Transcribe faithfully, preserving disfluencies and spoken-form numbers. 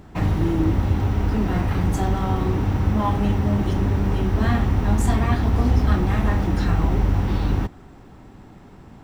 คุณบาสอาจจะลองมองในมุมอีกมุมหนึ่งว่าน้องซาร่าเขาก็มีความน่ารักของเขา